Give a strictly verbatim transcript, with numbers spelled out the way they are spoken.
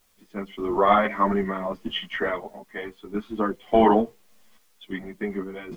cents for the ride. How many miles did she travel? Okay, so this is our total. So we can think of it as